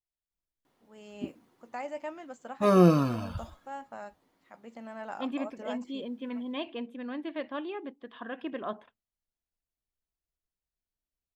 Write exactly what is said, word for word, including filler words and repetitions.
وكنت عايزة أكمّل بس صراحة اليوم تحفة، فحبيت إن أنا لأ، أنتِ بت أقضّي الوقت أنتِ فيه. أنتِ من هناك أنتِ من وأنتِ في إيطاليا بتتحرّكي بالقطر.